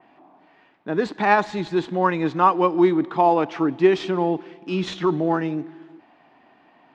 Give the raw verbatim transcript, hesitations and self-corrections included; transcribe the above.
Now, this passage this morning is not what we would call a traditional Easter morning